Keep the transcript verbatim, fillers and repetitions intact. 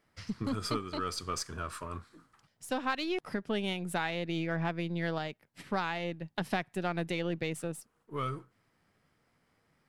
so the rest of us can have fun. So how do you crippling anxiety or having your like pride affected on a daily basis? Well,